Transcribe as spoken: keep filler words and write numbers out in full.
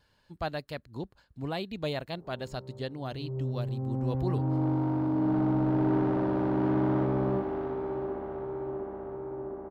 pada Kepgub mulai dibayarkan pada satu Januari dua ribu dua puluh.